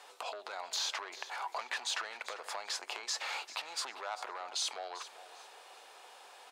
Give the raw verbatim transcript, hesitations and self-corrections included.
Pull down straight. Unconstrained by the flanks of the case, you can easily wrap it around a smaller